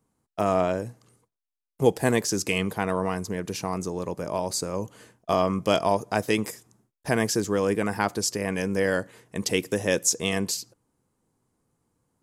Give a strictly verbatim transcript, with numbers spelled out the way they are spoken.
uh, well, Penix's game kind of reminds me of Deshaun's a little bit also. Um, but I'll, I think Penix is really going to have to stand in there and take the hits and